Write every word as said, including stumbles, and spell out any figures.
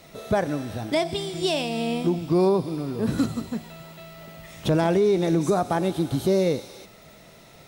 Bar nang pisan. Lah piye? Lungguh ngono lho. Jelali nek lungguh apane sing dhisik?